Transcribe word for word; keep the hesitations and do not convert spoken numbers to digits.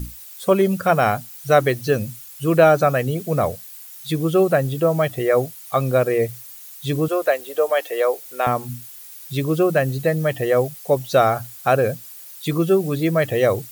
सलीम खानआ जावेदजों जुदा जानायनि उनाव जिगुजौ दाइनजिद' मायथाइयाव अंगारे, जिगुजौ दाइनजिद' मायथाइयाव नाम, जिगुजौ दाइनजिदाइन मायथाइयाव कब्जा आरो जिगुजौ गुजि मायथाइयाव